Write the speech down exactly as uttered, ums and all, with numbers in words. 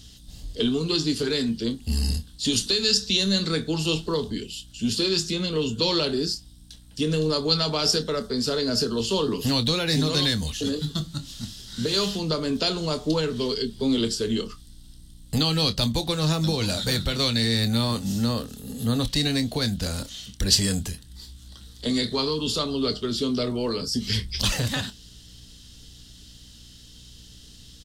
El mundo es diferente. Si ustedes tienen recursos propios, si ustedes tienen los dólares, tienen una buena base para pensar en hacerlo solos. No, dólares si no, no tenemos. Veo fundamental un acuerdo con el exterior. No, no, tampoco nos dan bola. Eh, perdón, eh, no, no, no nos tienen en cuenta, presidente. En Ecuador usamos la expresión dar bola, así que...